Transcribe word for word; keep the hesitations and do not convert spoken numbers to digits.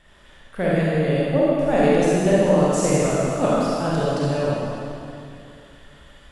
Craig Henry, what pray does the devil say about the Pope? I'd love to know.